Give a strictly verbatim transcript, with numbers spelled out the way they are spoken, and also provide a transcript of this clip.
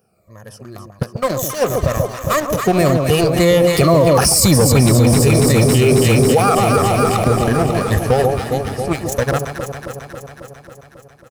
sull'app. Non solo però, anche come utente chiamiamolo passivo, quindi un utente che guarda il contenuto su Instagram.